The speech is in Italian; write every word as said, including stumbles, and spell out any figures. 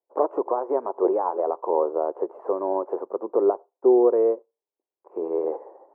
approccio quasi amatoriale alla cosa, cioè ci sono, c'è soprattutto l'attore che